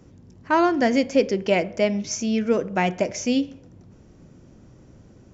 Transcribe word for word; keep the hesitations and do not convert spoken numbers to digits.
how long does it take to get Dempsey Road by taxi